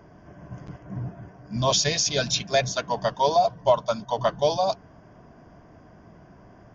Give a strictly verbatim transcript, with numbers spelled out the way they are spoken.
No sé si els xiclets de Coca-Cola porten Coca-Cola